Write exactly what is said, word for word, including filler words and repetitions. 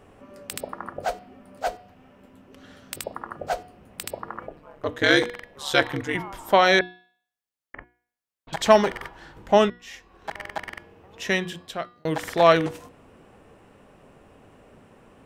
Okay, secondary fire. Atomic punch. Change attack mode, fly with